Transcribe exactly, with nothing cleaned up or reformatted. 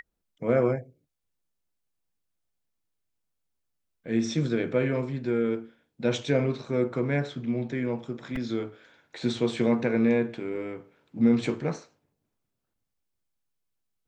Ouais, ouais. Et si vous n'avez pas eu envie de d'acheter un autre euh, commerce ou de monter une entreprise, euh, que ce soit sur Internet, euh, ou même sur place?